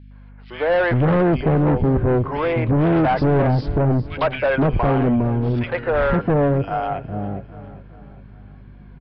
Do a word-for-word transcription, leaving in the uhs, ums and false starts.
Very, very friendly people, great, great accents, much better than mine, thicker, uh, uh,